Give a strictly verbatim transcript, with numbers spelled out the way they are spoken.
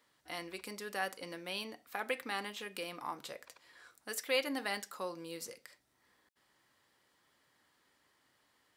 And we can do that in the main Fabric Manager game object. Let's create an event called music.